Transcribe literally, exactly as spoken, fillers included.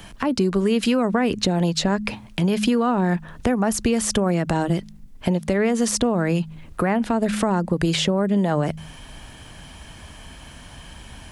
I do believe you are right, Johnny Chuck, and if you are, there must be a story about it. And if there is a story, Grandfather Frog will be sure to know it.